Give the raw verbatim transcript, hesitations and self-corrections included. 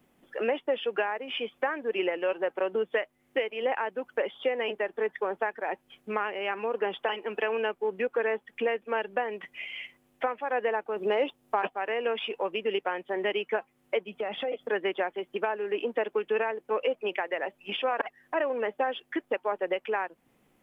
meșteșugarii și standurile lor de produse. Serile aduc pe scenă interpreți consacrați. Maya Morgenstein împreună cu Bucharest Klezmer Band, Fanfara de la Cosmești, Parfarelo și Ovidiu Lipan Țăndărică. Ediția a șaisprezecea a Festivalului Intercultural Pro-Etnica de la Sighișoara are un mesaj cât se poate de clar.